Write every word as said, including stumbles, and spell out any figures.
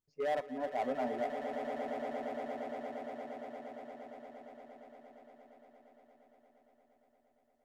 يعرف ان هي تعبانه ولا لا.